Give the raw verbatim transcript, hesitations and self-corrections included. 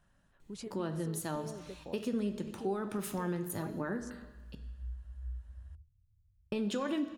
of themselves. It can lead to poor performance at work. And Jordan